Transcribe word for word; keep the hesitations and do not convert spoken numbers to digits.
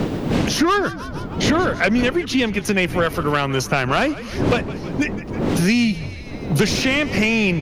Sure, sure. I mean, every G M gets an A for effort around this time, right? But the the, the champagne